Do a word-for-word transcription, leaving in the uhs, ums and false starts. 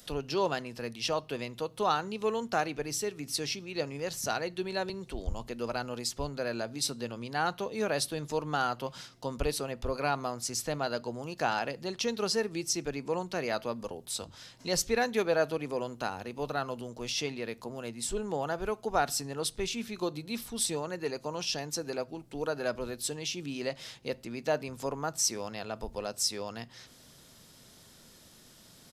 giovani tra i diciotto e i ventotto anni volontari per il servizio civile universale duemilaventuno che dovranno rispondere all'avviso denominato Io resto informato, compreso nel programma Un sistema da comunicare del Centro Servizi per il Volontariato Abruzzo. Gli aspiranti operatori volontari potranno dunque scegliere il Comune di Sulmona per occuparsi nello specifico di diffusione delle conoscenze della cultura della protezione civile e attività di informazione alla popolazione.